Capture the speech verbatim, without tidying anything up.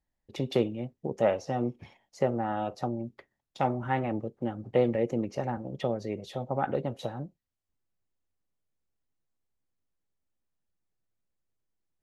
chương trình ấy, cụ thể xem xem là trong trong hai ngày một là một đêm đấy thì mình sẽ làm những trò gì để cho các bạn đỡ nhàm chán.